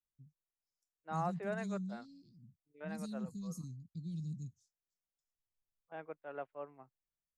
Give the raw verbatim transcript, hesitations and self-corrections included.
No, si van a encontrar. Si van a encontrar la forma. Voy a encontrar la forma.